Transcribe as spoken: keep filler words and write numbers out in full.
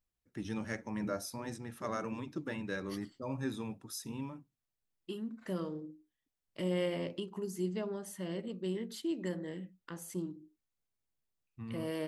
pedindo recomendações, me falaram muito bem dela. Eu li só um resumo por cima. Então, é, inclusive é uma série bem antiga, né? Assim, Hum.